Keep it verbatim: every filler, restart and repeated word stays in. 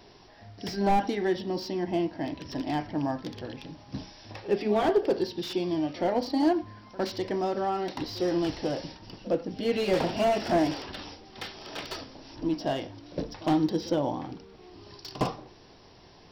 This is not the original Singer hand crank, it's an aftermarket version. If you wanted to put this machine in a treadle stand or stick a motor on it, you certainly could. But the beauty of the hand crank, let me tell you, it's fun to sew on.